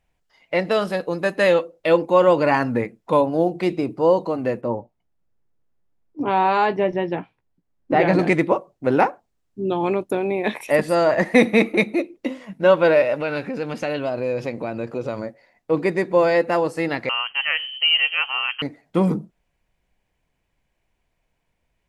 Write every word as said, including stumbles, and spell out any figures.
Entonces, un teteo es un coro grande, con un kitipó, con de todo. Ah, ya, ya, ya. ¿Sabes qué Ya, es un ya. kitipó? ¿Verdad? No, no tengo ni idea qué Eso. es. No, pero eh, bueno, es que se me sale el barrio de vez en cuando, escúchame. Un kitipó es esta bocina que. ¡Tum!